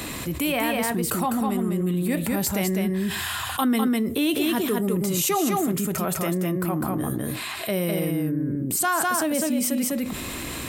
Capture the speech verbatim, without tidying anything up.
Det, det er, det er, hvis man kommer, kommer med en miljøpåstande, og man, og man ikke, ikke har dokumentation for de påstande, man kommer med. med. Øhm, så, så, så vil jeg sige, så det, så det